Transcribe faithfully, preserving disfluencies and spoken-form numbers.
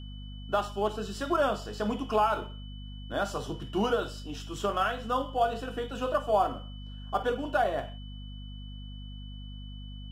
das forças de segurança. Isso é muito claro. Né? Essas rupturas institucionais não podem ser feitas de outra forma. A pergunta é,